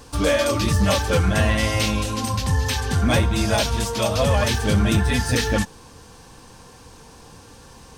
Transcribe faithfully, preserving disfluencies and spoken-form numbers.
Well, it's not for me. Maybe life just got away from me due to